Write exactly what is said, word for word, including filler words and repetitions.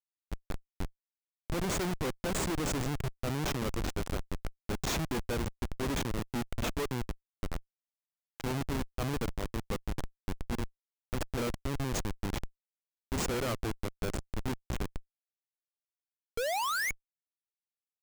ولی سری پادکستی بسازیم که همه شما رو بسازم چی بهتر از خود شما توی پیشبار این شما میتونید همه در مورد پادکست از پلتفرم نیست به سایر اپل پادکست